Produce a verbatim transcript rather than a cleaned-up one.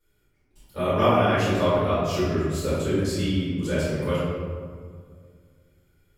Uh, Rob and I actually talked about sugars and stuff too, 'cause he was asking me a question.